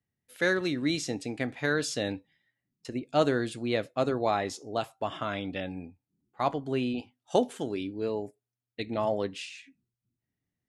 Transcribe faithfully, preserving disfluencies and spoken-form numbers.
fairly recent in comparison to the others we have otherwise left behind, and probably, hopefully, will acknowledge